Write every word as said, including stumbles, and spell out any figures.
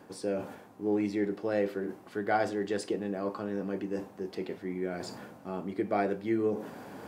So a little easier to play for, for guys that are just getting into elk hunting. That might be the, the ticket for you guys. Um, you could buy the bugle